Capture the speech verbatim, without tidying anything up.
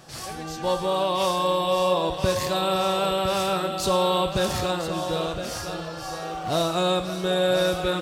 بابا بخند تا بخندم، همه